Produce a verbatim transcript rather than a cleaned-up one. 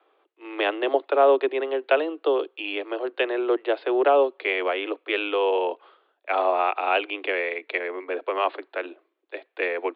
me han demostrado que tienen el talento y es mejor tenerlos ya asegurados que va a ir los pierdo a, a alguien que, que después me va a afectar. Este, porque